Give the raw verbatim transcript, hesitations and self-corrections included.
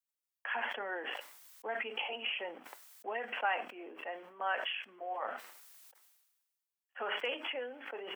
customers, reputation, website views, and much more. So stay tuned for these